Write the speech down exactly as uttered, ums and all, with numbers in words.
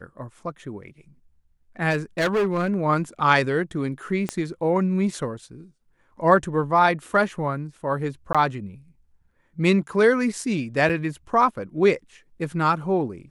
or fluctuating, as everyone wants either to increase his own resources or to provide fresh ones for his progeny. Men clearly see that it is profit which, if not wholly,